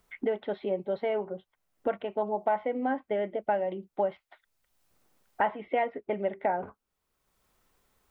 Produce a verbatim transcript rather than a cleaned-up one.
de ochocientos euros, porque como pasen más deben de pagar impuestos. Así sea el, el mercado.